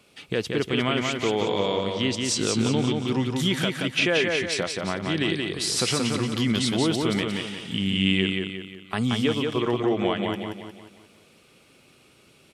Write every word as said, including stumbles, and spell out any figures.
Я теперь, Я теперь понимаю, понимаю, что есть, есть много других отличающихся автомобилей с совершенно другими свойствами, и они едут по-другому, они